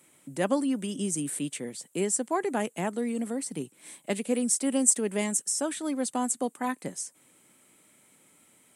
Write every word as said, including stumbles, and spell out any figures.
W B E Z Features is supported by Adler University, educating students to advance socially responsible practice.